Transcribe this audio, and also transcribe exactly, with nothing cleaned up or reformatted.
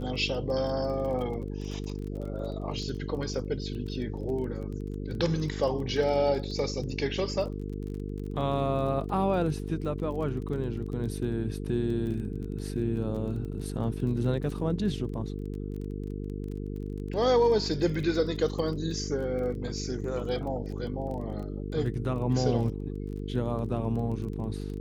Alain Chabat, euh, euh, ah, je sais plus comment il s'appelle, celui qui est gros là. Dominique Farrugia et tout ça, ça te dit quelque chose ça? Euh, ah ouais, La Cité de la Peur, ouais, je connais, je connais. C'est, c'était, c'est, euh, c'est un film des années quatre-vingt-dix, je pense. Ouais, ouais, ouais, c'est début des années quatre-vingt-dix, euh, mais c'est vraiment, vraiment euh, Avec excellent. Darman, Gérard Darman, je pense.